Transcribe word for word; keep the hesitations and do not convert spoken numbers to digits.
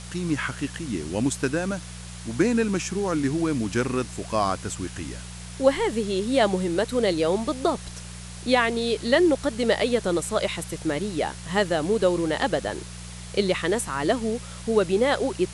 قيمة حقيقية ومستدامة وبين المشروع اللي هو مجرد فقاعة تسويقية. وهذه هي مهمتنا اليوم بالضبط. يعني لن نقدم أي نصائح استثمارية، هذا مو دورنا أبداً. اللي حنسعى له هو بناء